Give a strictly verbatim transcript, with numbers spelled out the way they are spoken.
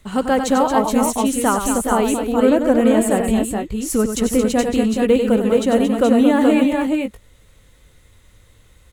हकाच्या ऑफिसची साफसफाई पूर्ण करण्यासाठी स्वच्छतेच्या टीमकडे कर्मचारी कमी आहेत.